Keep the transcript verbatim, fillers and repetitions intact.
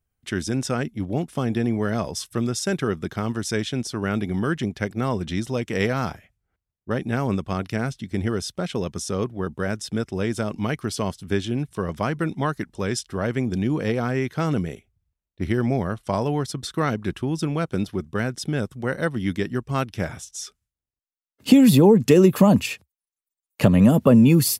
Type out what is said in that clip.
Features insight you won't find anywhere else from the center of the conversation surrounding emerging technologies like A I. Right now in the podcast, you can hear a special episode where Brad Smith lays out Microsoft's vision for a vibrant marketplace driving the new A I economy. To hear more, follow or subscribe to Tools and Weapons with Brad Smith wherever you get your podcasts. Here's your Daily Crunch. Coming up, a new